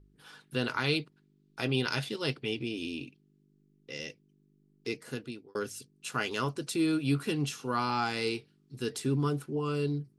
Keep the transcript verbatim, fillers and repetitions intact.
then I I mean, I feel like maybe it it could be worth trying out the two. You can try the two month one